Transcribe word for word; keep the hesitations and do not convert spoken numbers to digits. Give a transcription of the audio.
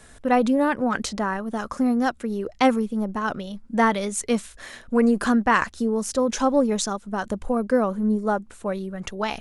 But I do not want to die without clearing up for you everything about me. That is, if, when you come back, you will still trouble yourself about the poor girl whom you loved before you went away.